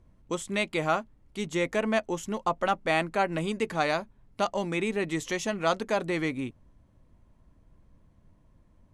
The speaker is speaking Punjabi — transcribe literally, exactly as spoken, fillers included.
ਉਸ ਨੇ ਕਿਹਾ ਕਿ ਜੇਕਰ ਮੈਂ ਉਸ ਨੂੰ ਆਪਣਾ ਪੈਨ ਕਾਰਡ ਨਹੀਂ ਦਿਖਾਇਆ ਤਾਂ ਉਹ ਮੇਰੀ ਰਜਿਸਟ੍ਰੇਸ਼ਨ ਰੱਦ ਕਰ ਦੇਵੇਗੀ।